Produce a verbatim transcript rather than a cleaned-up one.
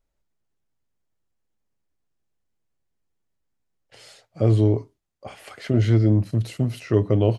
Also, ach, fuck, ich wünsche den fünfzig fünfzig Joker noch.